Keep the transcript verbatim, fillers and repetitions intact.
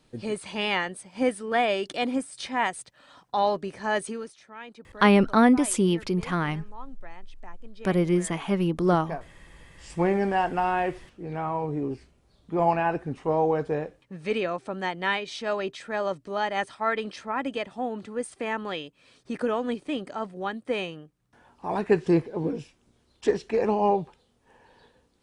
his hands, his leg, and his chest, all because he was trying to break I am undeceived in time, but it is a heavy blow. Swinging that knife, you know, he was going out of control with it. Video from that night show a trail of blood as Harding tried to get home to his family. He could only think of one thing. All I could think of was just get home.